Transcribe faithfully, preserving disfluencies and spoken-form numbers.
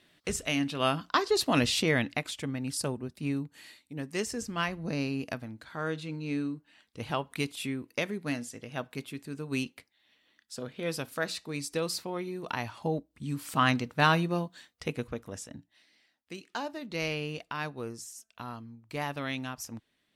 It's Angela. I just want to share an extra mini-sode with you. You know, this is my way of encouraging you to help get you every Wednesday to help get you through the week. So here's a fresh squeezed dose for you. I hope you find it valuable. Take a quick listen. The other day, I was um, gathering up some